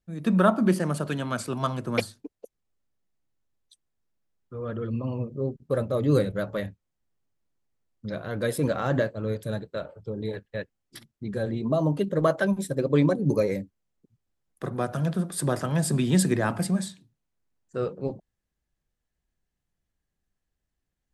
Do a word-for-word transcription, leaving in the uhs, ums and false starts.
Itu berapa biasanya mas satunya mas lemang itu mas? Kalau ada lemang itu kurang tahu juga ya berapa ya. Nggak, harga sih nggak ada kalau misalnya kita tuh lihat lihat tiga puluh lima mungkin per batang bisa tiga puluh lima ribu kayaknya. Per batangnya tuh sebatangnya sebijinya segede apa sih mas? So,